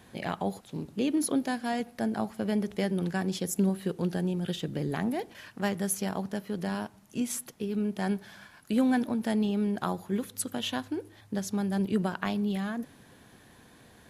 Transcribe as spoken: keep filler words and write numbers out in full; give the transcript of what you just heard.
ja auch zum Lebensunterhalt dann auch verwendet werden und gar nicht jetzt nur für unternehmerische Belange, weil das ja auch dafür da ist, eben dann jungen Unternehmen auch Luft zu verschaffen, dass man dann über ein Jahr